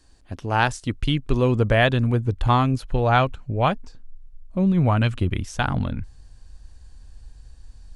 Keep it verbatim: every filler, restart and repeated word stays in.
At last you peep below the bed, and with the tongs pull out, what? Only one of Gibbey's salmon.